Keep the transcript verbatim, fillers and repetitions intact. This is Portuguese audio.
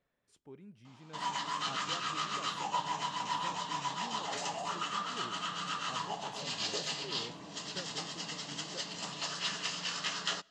por indígenas até a publicação da Constituição em mil novecentos e oitenta e oito. A votação do S T F também foi concluída